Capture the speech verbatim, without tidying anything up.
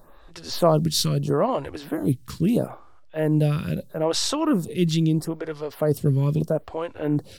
to decide which side you're on. It was very clear. And uh, and I was sort of edging into a bit of a faith revival at that point. And